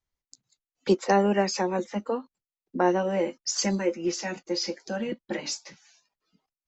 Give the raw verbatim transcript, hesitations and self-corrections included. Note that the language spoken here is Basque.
Pitzadura zabaltzeko badaude zenbait gizarte sektore prest.